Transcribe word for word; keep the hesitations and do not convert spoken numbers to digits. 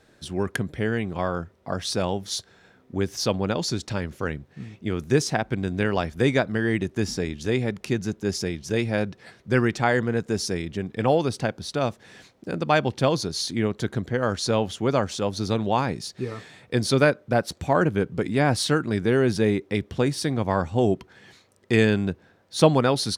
We're comparing our ourselves with someone else's time frame. Mm-hmm. You know, this happened in their life. They got married at this age. They had kids at this age. They had their retirement at this age, and, and all this type of stuff. And the Bible tells us, you know, to compare ourselves with ourselves is unwise. Yeah. And so that that's part of it. But yeah, certainly there is a, a placing of our hope in someone else's